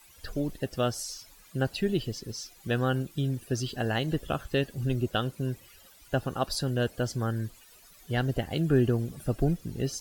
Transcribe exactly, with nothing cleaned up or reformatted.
Tod etwas Natürliches ist, wenn man ihn für sich allein betrachtet und den Gedanken davon absondert, dass man ja mit der Einbildung verbunden ist,